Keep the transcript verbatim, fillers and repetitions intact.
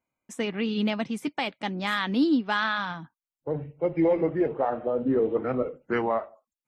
เสรีในวันที่สิบแปดกันยายนนี้ว่าก็ที่ว่าระเบียบการการเดียวกันนั่นแหละแต่ว่า